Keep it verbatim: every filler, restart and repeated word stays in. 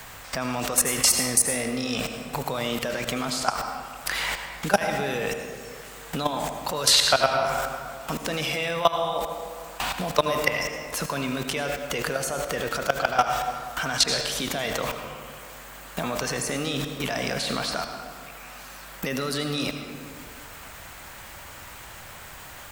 山本誠一先生にご講演いただきました。外部の講師から本当に平和を求めてそこに向き合ってくださっている方から話が聞きたいと山本先生に依頼をしました。で同時に